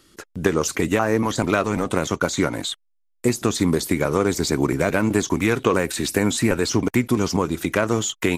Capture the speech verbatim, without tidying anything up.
de los que ya hemos hablado en otras ocasiones. Estos investigadores de seguridad han descubierto la existencia de subtítulos modificados que